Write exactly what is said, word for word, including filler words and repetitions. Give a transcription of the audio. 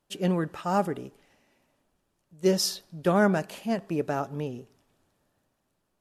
inward poverty, this Dharma can't be about me.